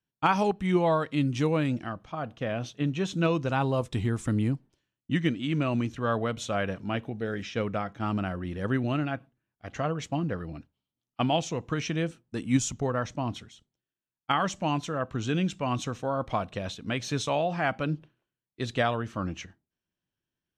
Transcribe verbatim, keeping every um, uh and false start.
I hope you are enjoying our podcast, and just know that I love to hear from you. You can email me through our website at michael berry show dot com, and I read everyone, and I, I try to respond to everyone. I'm also appreciative that you support our sponsors. Our sponsor, our presenting sponsor for our podcast, it makes this all happen, is Gallery Furniture.